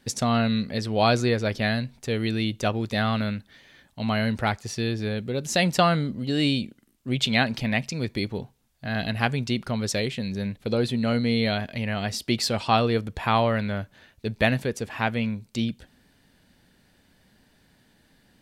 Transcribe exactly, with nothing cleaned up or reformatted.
this time as wisely as I can to really double down on, on my own practices, uh, but at the same time, really reaching out and connecting with people uh, and having deep conversations. And for those who know me, uh, you know, I speak so highly of the power and the, the benefits of having deep